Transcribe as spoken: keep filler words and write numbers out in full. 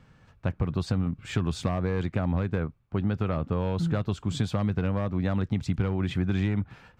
Tak proto jsem šel do Slávie, říkám, hejte, pojďme to dát, to, já to zkusím s vámi trénovat, udělám letní přípravu, když vydržím,